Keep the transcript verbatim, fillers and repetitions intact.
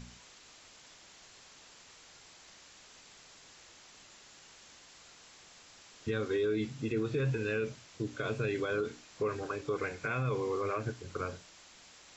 Ya veo, ¿y, y te gustaría tener tu casa igual por el momento rentada o la vas a comprar?